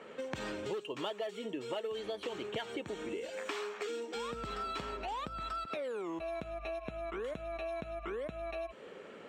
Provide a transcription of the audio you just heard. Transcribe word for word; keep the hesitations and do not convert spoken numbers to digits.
votre magazine de valorisation des quartiers populaires.